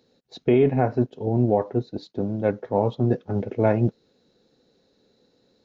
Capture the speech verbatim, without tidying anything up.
Spade has its own water system that draws on the underlying